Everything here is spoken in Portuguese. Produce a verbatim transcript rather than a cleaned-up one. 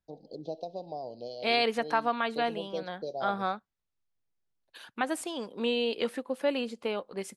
Ele já tava mal, né? É, Aí ele já tava foi mais todo mundo velhinho, já né? esperava. Aham. Mas assim, me, eu fico feliz de ter desse